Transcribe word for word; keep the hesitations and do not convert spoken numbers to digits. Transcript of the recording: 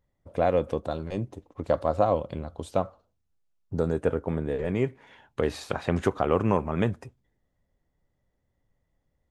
Claro, totalmente, porque ha pasado en la costa donde te recomendé venir, pues hace mucho calor normalmente.